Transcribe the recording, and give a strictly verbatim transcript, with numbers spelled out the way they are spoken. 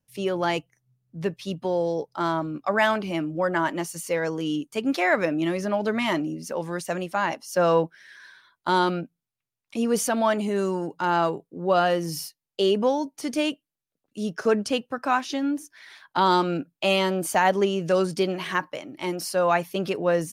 feel like the people um, around him were not necessarily taking care of him. You know, he's an older man. He's over seventy-five. So um, he was someone who uh, was able to take, he could take precautions. Um, and sadly, those didn't happen. And so I think it was